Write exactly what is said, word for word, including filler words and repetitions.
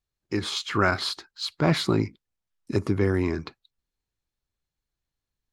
is stressed, especially at the very end.